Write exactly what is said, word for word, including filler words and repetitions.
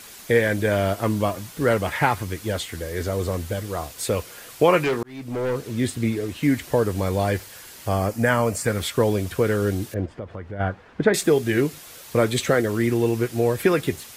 and uh, I'm about read about half of it yesterday as I was on bed rot. So wanted to read more. It used to be a huge part of my life. Uh, now, instead of scrolling Twitter and, and stuff like that, which I still do, but I'm just trying to read a little bit more. I feel like it's